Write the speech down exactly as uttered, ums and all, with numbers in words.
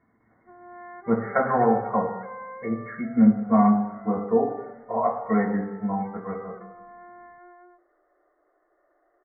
With federal help, eight treatment plants were built or upgraded along the river.